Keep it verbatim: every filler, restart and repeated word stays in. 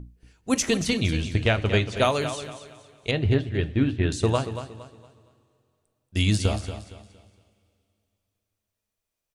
which continues to captivate scholars and history enthusiasts alike. These are